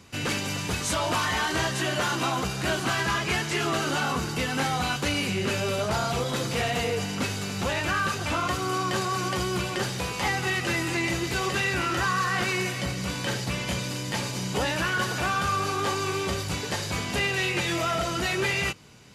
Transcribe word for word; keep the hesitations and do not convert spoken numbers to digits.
So why I nurture the more, 'cause when I get you alone, you know I feel okay. When I'm home, everything seems to be right. When I'm home, feeling you holding me.